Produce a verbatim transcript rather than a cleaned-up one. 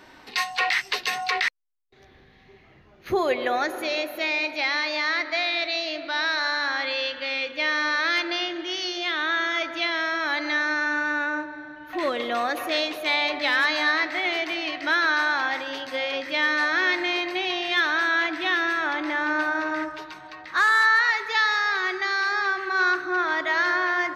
फूलों से सजाया दरबार गजानंदी आ जाना, फूलों से सजाया दरबार गजानन आ जाना, आ जाना महाराज